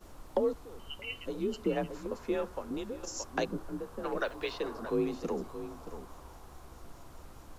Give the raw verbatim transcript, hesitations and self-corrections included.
Also, I used to have a fear for needles. I couldn't understand what a patient is going through.